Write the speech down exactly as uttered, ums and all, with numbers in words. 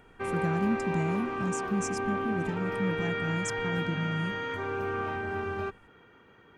Forgotten today? Asked Missus Peppy with a look in her black eyes Polly didn't like.